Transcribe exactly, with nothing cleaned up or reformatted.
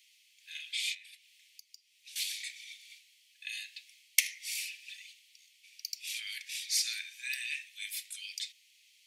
Alright, so there we've got